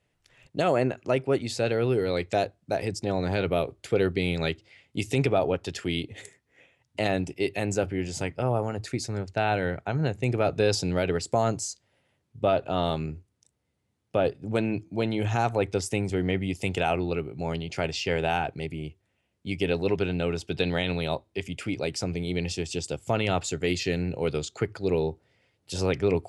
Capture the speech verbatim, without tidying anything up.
No, and like what you said earlier, like that that hits nail on the head about Twitter being like you think about what to tweet and it ends up you're just like, "Oh, I want to tweet something with that," or "I'm going to think about this and write a response." But um but when when you have like those things where maybe you think it out a little bit more and you try to share that, maybe you get a little bit of notice, but then randomly I'll, if you tweet like something, even if it's just a funny observation or those quick little just like little